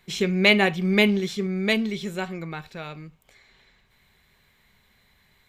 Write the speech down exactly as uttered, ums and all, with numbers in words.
Männer, die männliche, männliche Sachen gemacht haben.